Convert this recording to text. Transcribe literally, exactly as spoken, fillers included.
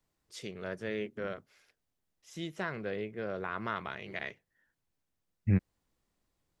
请了这个西藏的一个喇嘛吧，应该。嗯，